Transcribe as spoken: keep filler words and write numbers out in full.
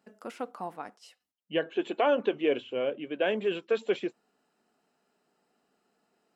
lekko szokować. Jak przeczytałem te wiersze i wydaje mi się, że też coś jest